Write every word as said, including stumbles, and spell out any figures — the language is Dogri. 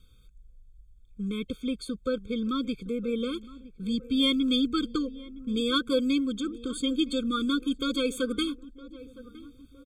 नैट्टफ्लिक्स उप्पर फिल्मां दिखदे बेल्लै वीपीऐन्न नेईं बरतो। नेहा करने मूजब तुसें गी जुर्माना कीता जाई सकदा ऐ।